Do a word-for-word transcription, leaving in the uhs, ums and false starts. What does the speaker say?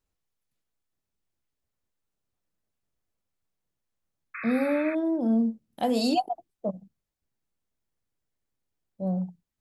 음, 음. 아니, 이해했어. 어.